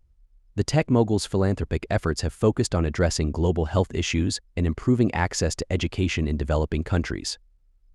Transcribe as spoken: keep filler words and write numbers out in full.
The tech mogul's philanthropic efforts have focused on addressing global health issues and improving access to education in developing countries.